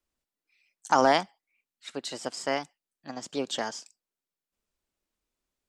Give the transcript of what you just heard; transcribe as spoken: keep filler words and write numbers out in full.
Але, швидше за все, не наспів час.